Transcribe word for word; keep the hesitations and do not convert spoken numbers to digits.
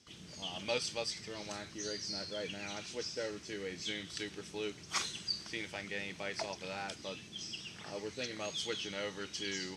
Uh, most of us are throwing wacky rigs net right now. I switched over to a Zoom Super Fluke, seeing if I can get any bites off of that, but uh, we're thinking about switching over to